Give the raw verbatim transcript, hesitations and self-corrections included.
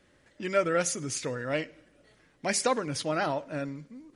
You know the rest of the story, right? My stubbornness won out, and